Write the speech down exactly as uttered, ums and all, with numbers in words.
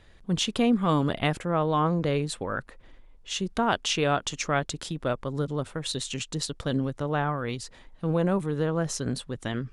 When she came home after a long day's work, she thought she ought to try to keep up a little of her sister's discipline with the Lowrys and went over their lessons with them.